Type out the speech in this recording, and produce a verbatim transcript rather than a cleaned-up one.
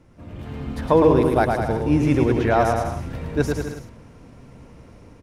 Totally flexible, easy to adjust. This